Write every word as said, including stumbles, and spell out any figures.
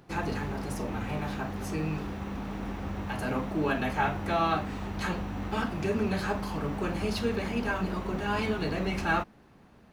ภาพเดี๋ยวทางเราจะส่งมาให้นะครับซึ่งอาจจะรบกวนนะครับก็ทางอีกเรื่องหนึ่งนะครับขอรบกวนให้ช่วยไปให้ดาวใน Agoda ให้เราหน่อยได้ไหมครับ